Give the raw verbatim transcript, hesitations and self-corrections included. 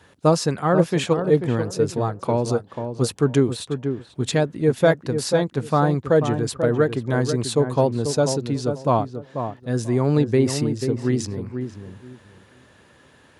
Thus an artificial, Thus, an artificial ignorance, as Locke calls it, was produced, which had the effect of sanctifying prejudice by recognizing so-called necessities of thought as the only bases of reasoning.